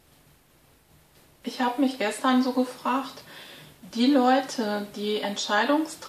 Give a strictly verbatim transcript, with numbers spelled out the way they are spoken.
Ich habe mich gestern so gefragt, die Leute, die Entscheidungsträger